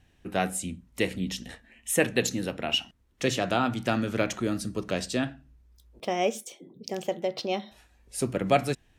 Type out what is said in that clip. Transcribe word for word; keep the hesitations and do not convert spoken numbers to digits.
konsultacji technicznych. Serdecznie zapraszam. Cześć Ada, witamy w raczkującym podcaście. Cześć, witam serdecznie. Super, bardzo